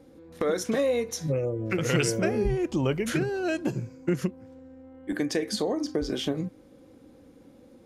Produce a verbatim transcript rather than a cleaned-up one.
First mate. Uh, First mate, looking good. You can take Soren's position.